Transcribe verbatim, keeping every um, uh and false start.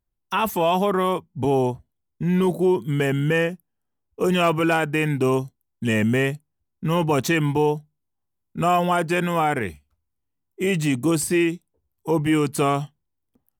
Afọ ọhụrụ bụ nnukwu mmemme onye ọbụla dị ndụ na-eme n'ụbọchị mbụ n'ọnwa Jenụwarị iji gosi obi ụtọ